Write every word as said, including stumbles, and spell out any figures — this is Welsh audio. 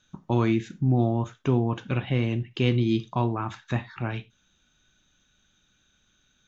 oedd modd dod yr hen gen i olaf ddechrau.